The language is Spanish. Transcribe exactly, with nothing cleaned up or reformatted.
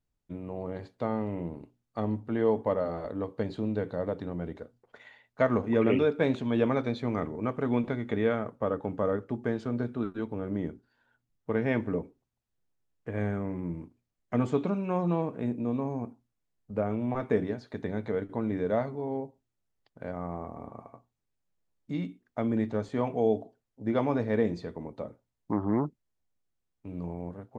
no es tan amplio para los pensum de acá en Latinoamérica. Carlos, y Ok, hablando de pensum, me llama la atención algo. Una pregunta que quería para comparar tu pensum de estudio con el mío. Por ejemplo, em, a nosotros no, no, eh, no nos dan materias que tengan que ver con liderazgo ah, y administración o digamos de gerencia como tal. ujú. No